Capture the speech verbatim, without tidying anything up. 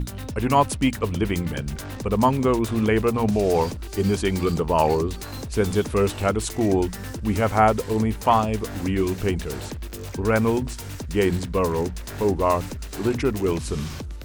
I do not speak of living men, but among those who labour no more in this England of ours, since it first had a school, we have had only five real painters: Reynolds, Gainsborough, Hogarth, Richard Wilson,